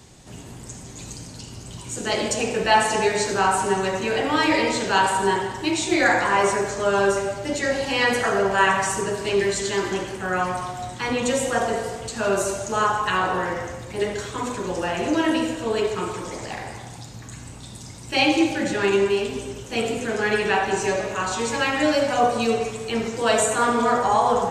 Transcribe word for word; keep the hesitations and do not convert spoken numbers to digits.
so that you take the best of your Shavasana with you. And while you're in Shavasana, make sure your eyes are closed, that your hands are relaxed so the fingers gently curl, and you just let the toes flop outward in a comfortable way. You want to be fully comfortable there. Thank you for joining me. Thank you for learning about these yoga postures, and I really hope you employ some or all of them.